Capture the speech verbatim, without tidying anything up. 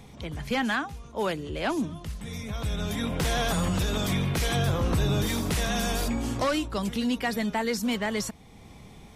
el Laciana o el León. Hoy, con Clínicas Dentales Meda, les